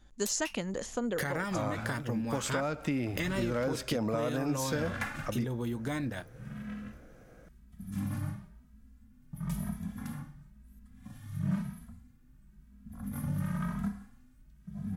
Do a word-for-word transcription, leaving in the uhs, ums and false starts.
The second thunderbolt. Poslati izraelske mladence, aby